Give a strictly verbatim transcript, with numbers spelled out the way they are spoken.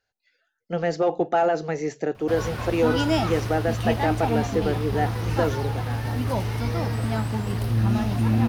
Només va ocupar les magistratures inferiors i es va destacar per la seva vida desordenada.